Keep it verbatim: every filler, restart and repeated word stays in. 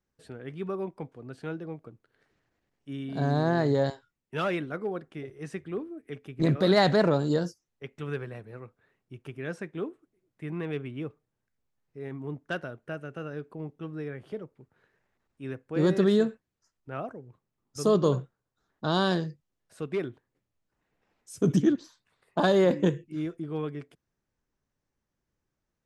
Nacional, equipo de Concón, pues, Nacional de Concón. Ah, Y ya. no, y es loco porque ese club, el que Y en creó pelea de ese, perros, ya. el club de pelea de perros, y el que creó ese club tiene mi apellido. Eh, un tata, tata, tata, es como un club de granjeros, pues. Y ¿Y cuál es tu después, apellido? Navarro, pues. Dos Soto. números, Ah, Sotiel. Sotil. Ah, ya. Y, y, y como que el